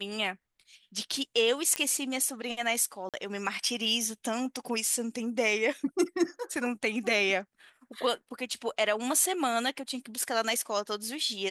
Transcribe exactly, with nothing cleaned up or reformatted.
minha de que eu esqueci minha sobrinha na escola. Eu me martirizo tanto com isso, você não tem ideia. Você não tem ideia. O qua- Porque, tipo, era uma semana que eu tinha que buscar ela na escola todos os dias.